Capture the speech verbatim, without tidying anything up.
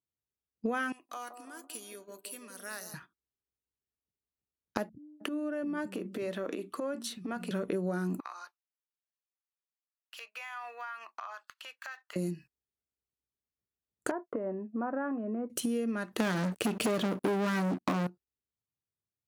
Wang ot ma kiyubo ki maraya. Ature ma kipito i koc ma kiketo i wang ot. Kigengो wang ot ki katen. Katen ma rangine tye matar kiketo i wang ot.